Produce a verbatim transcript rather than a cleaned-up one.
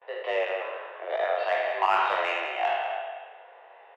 The two, it was like Monstermania.